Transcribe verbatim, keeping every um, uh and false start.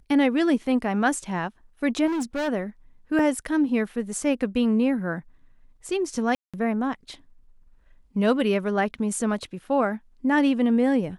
And I really think I must have, for Jenny's brother, who has come here for the sake of being near her, seems to like me very much. Nobody ever liked me so much before, not even Amelia.